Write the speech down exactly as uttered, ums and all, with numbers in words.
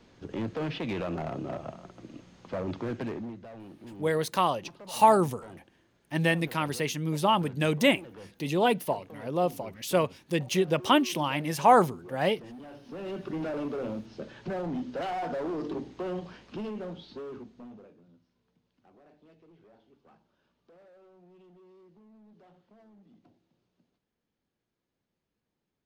Então eu cheguei lá na, na falando com ele para ele me dar um, um Where was college? Harvard. And then the conversation moves on with no ding. Did you like Faulkner? I love Faulkner. So the the punchline is Harvard, right?